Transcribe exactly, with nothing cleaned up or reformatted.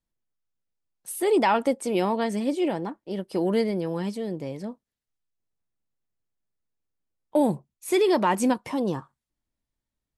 쓰리 나올 때쯤 영화관에서 해주려나? 이렇게 오래된 영화 해주는 데에서? 어, 쓰리가 마지막 편이야.